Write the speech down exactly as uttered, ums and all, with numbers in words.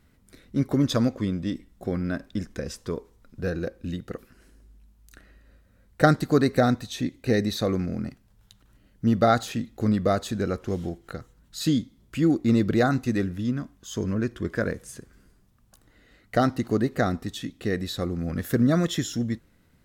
Incominciamo quindi con il testo del libro. Cantico dei cantici che è di Salomone. Mi baci con i baci della tua bocca, sì, più inebrianti del vino sono le tue carezze. Cantico dei cantici che è di Salomone. Fermiamoci subito.